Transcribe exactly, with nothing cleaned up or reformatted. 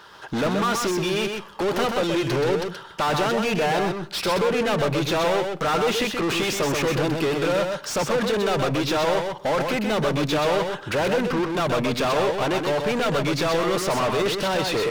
લમ્મા સિંગી, કોથાપલ્લી ધોધ, તાજાંગી ડેમ, સ્ટ્રોબેરીના બગીચાઓ, પ્રાદેશિક કૃષિ સંશોધન કેન્દ્ર, સફરજનના બગીચાઓ, ઓર્કિડના બગીચાઓ, ડ્રેગન ફ્રૂટના બગીચાઓ અને કોફીના બગીચાઓનો સમાવેશ થાય છે.